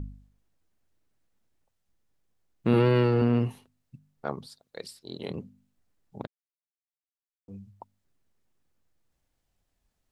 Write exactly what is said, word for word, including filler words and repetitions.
Mm, vamos a ver si yo en-